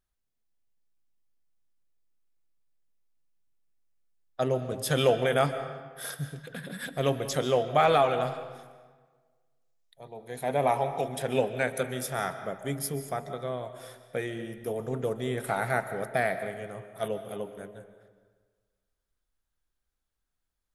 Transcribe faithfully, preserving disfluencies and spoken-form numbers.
อารมณ์เหมือนเฉินหลงเลยเนาะอารมณ์เหมือนเฉินหลงบ้านเราเลยเนาะอารมณ์คล้ายๆดาราฮ่องกงเฉินหลงไงจะมีฉากแบบวิ่งสู้ฟัดแล้วก็ไปโดนนู่นโดนนี่ขาหักหัวแตกอะไรเงี้ยเนาะอารมณ์อารมณ์นั้นนะ